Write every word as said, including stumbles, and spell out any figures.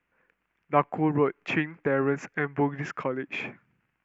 Duku Road, Chin Terrace and Bugis College.